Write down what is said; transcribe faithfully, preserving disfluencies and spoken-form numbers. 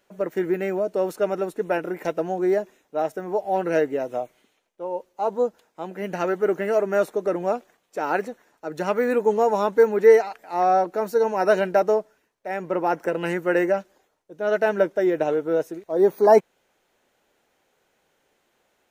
पर फिर भी नहीं हुआ, तो अब उसका मतलब उसकी बैटरी खत्म हो गई है, रास्ते में वो ऑन रह गया था। तो अब हम कहीं ढाबे पे रुकेंगे और मैं उसको करूंगा चार्ज। अब जहाँ पे भी रुकूंगा वहाँ पे मुझे आ, आ, कम से कम आधा घंटा तो टाइम बर्बाद करना ही पड़ेगा, इतना तो टाइम लगता ही है ढाबे पे वैसे भी। और ये फ्लाई